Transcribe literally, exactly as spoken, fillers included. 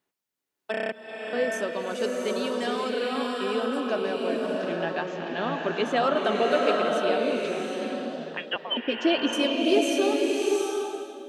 Por eso, como yo tenía un ahorro y digo: "Nunca me voy a poder construir una casa", ¿no? Porque ese ahorro tampoco es que crecía mucho. Dije: "Che, ¿y si empiezo?".